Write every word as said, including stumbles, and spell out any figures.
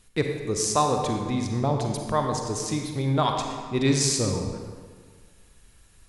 If the solitude these mountains promise deceives me not, it is so.